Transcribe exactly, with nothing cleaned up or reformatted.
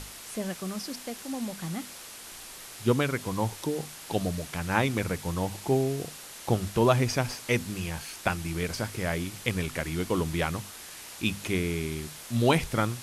¿Se reconoce usted como mocaná? Yo me reconozco como mocaná y me reconozco con todas esas etnias tan diversas que hay en el Caribe colombiano y que muestran